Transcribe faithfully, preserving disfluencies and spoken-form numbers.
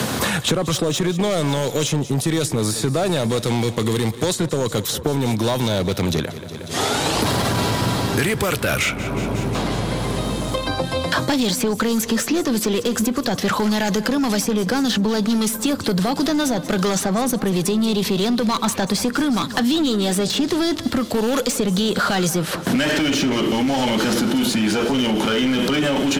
Вчера прошло очередное, но очень интересное заседание. Об этом мы поговорим после того, как вспомним главное об этом деле. Репортаж. По версии украинских следователей, экс-депутат Верховной Рады Крыма Василий Ганыш был одним из тех, кто два года назад проголосовал за проведение референдума о статусе Крыма. Обвинение зачитывает прокурор Сергей Хальзев. Нехтуючи вимогами Конституції і законів України, прийняв участь